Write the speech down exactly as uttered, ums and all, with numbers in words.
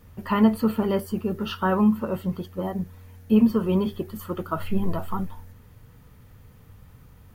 keine zuverlässige Beschreibungen veröffentlicht werden, ebenso wenig gibt es Fotografien davon.